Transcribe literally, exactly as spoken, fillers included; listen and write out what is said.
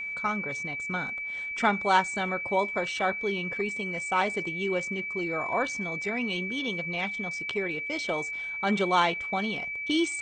Congress next month. Trump last summer called for sharply increasing the size of the U S nuclear arsenal during a meeting of national security officials on July twentieth. He